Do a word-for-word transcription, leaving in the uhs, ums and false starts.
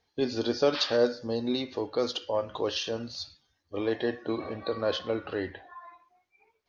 His research has mainly focused on questions related to international trade.